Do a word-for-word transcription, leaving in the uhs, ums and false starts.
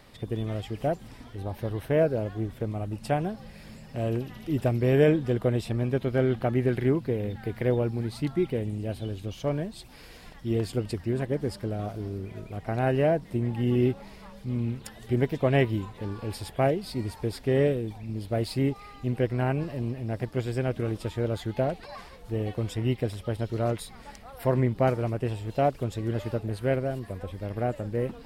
que tenim a la ciutat, es va fer Rufet, avui fem a la Mitjana, el, i també del, del coneixement de tot el camí del riu que, que creua el municipi, que enllaça les dues zones, i és l'objectiu és aquest, és que la, la canalla tingui, primer que conegui el, els espais i després que es vagi impregnant en, en aquest procés de naturalització de la ciutat, d'aconseguir que els espais naturals formin part de la mateixa ciutat, aconseguir una ciutat més verda, amb plantació d'arbre també.